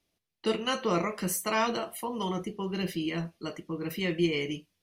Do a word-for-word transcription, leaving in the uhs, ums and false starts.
Tornato a Roccastrada fonda una tipografia, la Tipografia Vieri.